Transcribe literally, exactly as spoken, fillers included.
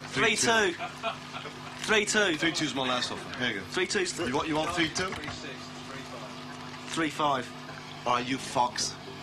Three two. Three two. Three two's my last offer. Here you go. Three two's. You want? You want three two? Three five. Three five. Are you fox?